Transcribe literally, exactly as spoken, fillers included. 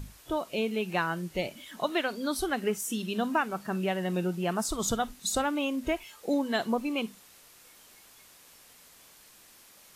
elegante, ovvero non sono aggressivi, non vanno a cambiare la melodia, ma sono sola- solamente un movimento